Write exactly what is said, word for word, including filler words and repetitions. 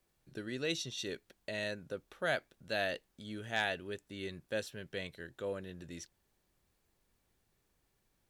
the relationship and the prep that you had with the investment banker going into these.